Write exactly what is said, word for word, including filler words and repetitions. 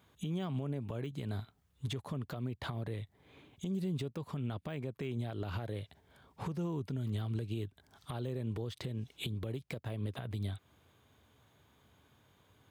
ᱤᱧᱟᱹᱜ ᱢᱚᱱᱮ ᱵᱟᱹᱲᱤᱡ ᱮᱱᱟ ᱡᱚᱠᱷᱚᱱ ᱠᱟᱹᱢᱤ ᱴᱷᱟᱶ ᱨᱮ ᱤᱧᱨᱮᱱ ᱡᱚᱛᱚ ᱠᱷᱚᱱ ᱱᱟᱯᱟᱭ ᱜᱟᱛᱮ ᱤᱧᱟᱹᱜ ᱞᱟᱦᱟᱨᱮ ᱦᱩᱫᱟᱹ ᱩᱛᱱᱟᱹᱣ ᱧᱟᱢ ᱞᱟᱹᱜᱤᱫ ᱟᱞᱮᱨᱮᱱ ᱵᱚᱥ ᱴᱷᱮᱱ ᱤᱧ ᱵᱟᱹᱲᱤᱡ ᱠᱟᱛᱷᱟᱭ ᱢᱮᱛᱟᱫᱤᱧᱟ ᱾